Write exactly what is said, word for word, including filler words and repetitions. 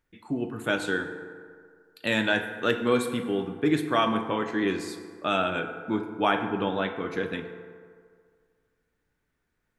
cool professor. And I, like most people, the biggest problem with poetry is uh, with why people don't like poetry, I think.